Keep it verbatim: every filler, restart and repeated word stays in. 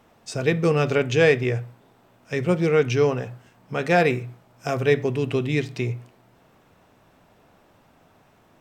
Sarebbe una tragedia. Hai proprio ragione. Magari avrei potuto dirti